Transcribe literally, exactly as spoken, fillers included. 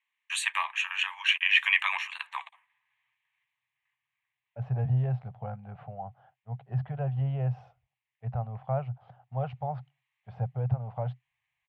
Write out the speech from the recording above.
Je sais pas, j'avoue, je connais pas grand-chose là-dedans. Ah, c'est la vieillesse le problème de fond, hein. Donc, est-ce que la vieillesse est un naufrage? Moi, je pense que ça peut être un naufrage